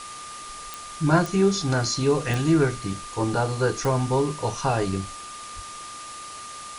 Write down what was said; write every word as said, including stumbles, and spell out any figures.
Matthews nació en Liberty, Condado de Trumbull, Ohio.